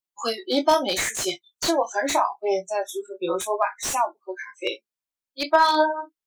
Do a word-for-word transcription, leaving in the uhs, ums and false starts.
会一般没事情。其实我很少会在就是比如说晚上下午喝咖啡，一般